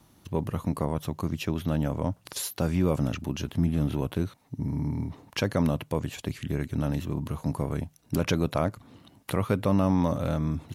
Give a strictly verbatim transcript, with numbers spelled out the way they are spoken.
Barbara Chrumkowa całkowicie uznaniowo wstawiła w nasz budżet milion złotych. Czekam na odpowiedź w tej chwili regionalnej z Barbry Chrumkowej. Dlaczego tak? Trochę to nam